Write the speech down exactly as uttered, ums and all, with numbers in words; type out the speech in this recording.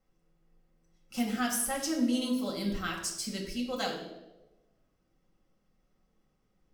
can have such a meaningful impact to the people that